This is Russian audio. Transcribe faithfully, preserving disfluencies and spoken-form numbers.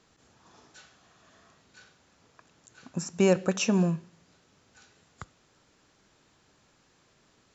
сбер почему